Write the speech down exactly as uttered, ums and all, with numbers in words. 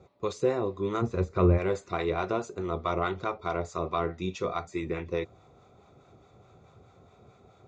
Posee algunas escaleras talladas en la barranca para salvar dicho accidente.